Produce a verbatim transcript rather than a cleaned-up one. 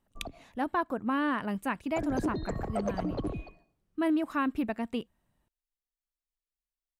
แล้วปรากฏว่าหลังจากที่ได้โทรศัพท์กลับคืนมาเนี่ยมันมีความผิดปกติ